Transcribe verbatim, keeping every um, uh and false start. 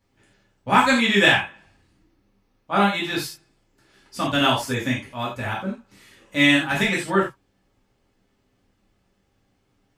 Well, how come you do that? Why don't you just something else they think ought to happen? And I think it's worth